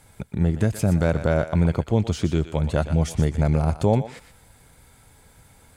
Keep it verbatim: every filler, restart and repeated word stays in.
még decemberben, aminek a pontos időpontját most még nem látom,